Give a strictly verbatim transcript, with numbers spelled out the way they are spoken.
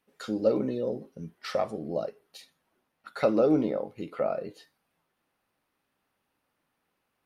colonial and travel light. "A colonial!" he cried.